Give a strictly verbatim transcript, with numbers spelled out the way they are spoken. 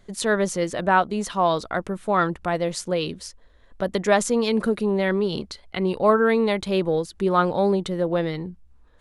services about these halls are performed by their slaves, but the dressing and cooking their meat, and the ordering their tables belong only to the women.